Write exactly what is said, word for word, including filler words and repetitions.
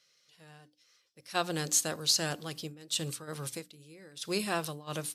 had the covenants that were set, like you mentioned, for over fifty years. We have a lot of